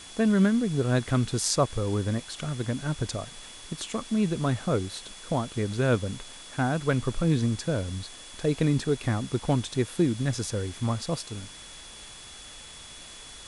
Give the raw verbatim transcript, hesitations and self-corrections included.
Then, remembering that I had come to supper with an extravagant appetite, it struck me that my host, quietly observant, had, when proposing terms, taken into account the quantity of food necessary for my sustenance.